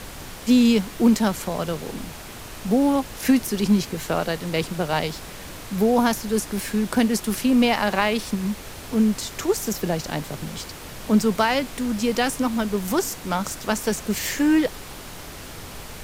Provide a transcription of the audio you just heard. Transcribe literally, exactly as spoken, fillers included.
die Unterforderung. Wo fühlst du dich nicht gefördert, in welchem Bereich? Wo hast du das Gefühl, könntest du viel mehr erreichen und tust es vielleicht einfach nicht? Und sobald du dir das nochmal bewusst machst, was das Gefühl